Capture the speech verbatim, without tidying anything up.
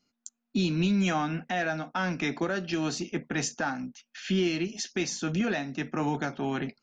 I Mignon erano anche coraggiosi e prestanti, fieri, spesso violenti e provocatori.